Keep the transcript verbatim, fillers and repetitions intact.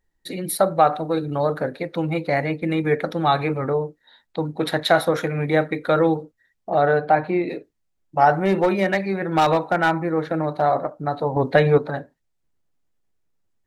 इन सब बातों को इग्नोर करके तुम्हें कह रहे हैं कि नहीं बेटा तुम आगे बढ़ो, तुम कुछ अच्छा सोशल मीडिया पे करो, और ताकि बाद में वही है ना कि फिर माँ बाप का नाम भी रोशन होता है और अपना तो होता ही होता है।